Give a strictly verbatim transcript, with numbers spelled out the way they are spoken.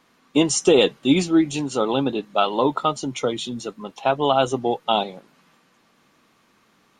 Instead, these regions are limited by low concentrations of metabolizable iron.